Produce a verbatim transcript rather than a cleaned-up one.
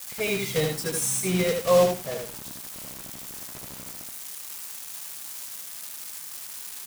patient to see it open.